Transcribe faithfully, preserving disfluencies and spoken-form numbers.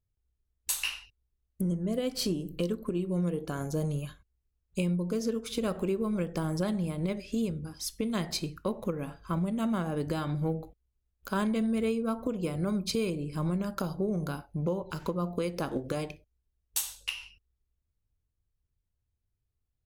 Nimere ki erikuriibwa omuri Tanzania? Emboga ezirikukira kuriibwa omuri Tanzania n'ebihimba, spinach, okra hamwe n'amababi ga muhogo. Kandi emmere ei bakurya n'omuceeri hamwe n'akahunga bo aku bakweta ugali.